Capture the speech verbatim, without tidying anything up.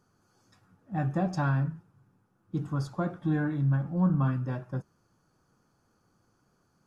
At that time, it was quite clear in my own mind that the